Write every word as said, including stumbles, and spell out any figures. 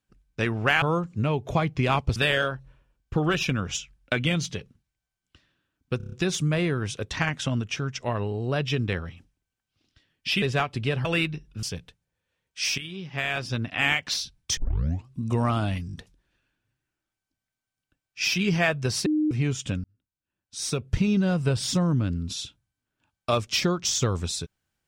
They rally her. No, quite the opposite. Their parishioners against it. But this mayor's attacks on the church are legendary. She is out to get her lead. She has an axe to grind. She had the city of Houston subpoena the sermons of church services